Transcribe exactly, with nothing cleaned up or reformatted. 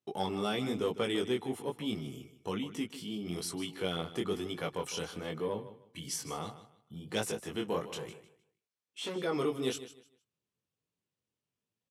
Online do periodyków opinii, Polityki, Newsweeka, Tygodnika Powszechnego, Pisma i Gazety Wyborczej. Sięgam również